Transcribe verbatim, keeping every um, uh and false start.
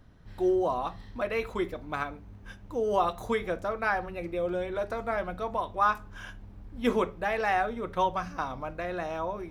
กูเหรอไม่ได้คุยกับมันกูอ่ะคุยกับเจ้านายมันอย่างเดียวเลยแล้วเจ้านายมันก็บอกว่าหยุดได้แล้วหยุดโทรมาหามันได้แล้ว